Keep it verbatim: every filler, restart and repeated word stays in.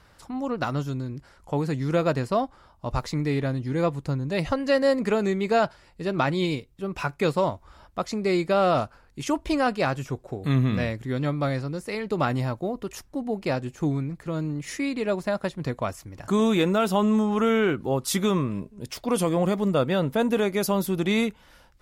선물을 나눠주는 거기서 유래가 돼서 어, 박싱데이라는 유래가 붙었는데 현재는 그런 의미가 예전 많이 좀 바뀌어서 박싱데이가 쇼핑하기 아주 좋고 음흠. 네 그리고 연연방에서는 세일도 많이 하고 또 축구 보기 아주 좋은 그런 휴일이라고 생각하시면 될 것 같습니다. 그 옛날 선물을 뭐 지금 축구로 적용을 해본다면 팬들에게 선수들이